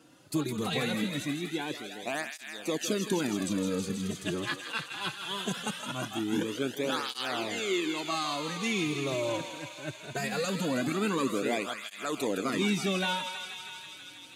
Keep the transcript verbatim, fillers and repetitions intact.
Tu libro poi alla fine se gli piace ho cento euro se dimenticano. Ma dillo, cento euro. Dillo Mauri, dillo. Dai, all'autore, perlomeno l'autore, vai. L'autore, vai. Isola